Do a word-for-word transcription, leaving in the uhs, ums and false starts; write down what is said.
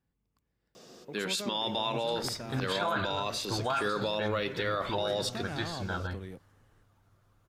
They're small bottles, they're all embossed. There's a cure bottle right there, Hall's.